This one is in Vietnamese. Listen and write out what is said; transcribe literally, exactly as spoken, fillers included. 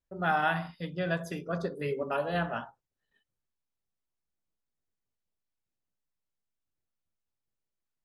Nhưng mà hình như là chị có chuyện gì muốn nói với em à?